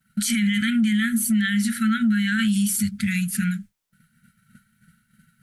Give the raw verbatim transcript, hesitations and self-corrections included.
Çevreden gelen sinerji falan bayağı iyi hissettiriyor insana.